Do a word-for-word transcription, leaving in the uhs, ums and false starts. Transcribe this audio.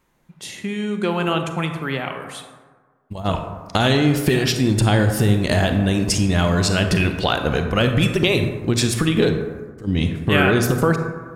two going on twenty-three hours. Wow. I finished the entire thing at nineteen hours and I didn't platinum it, but I beat the game, which is pretty good for me. For, yeah. It's the first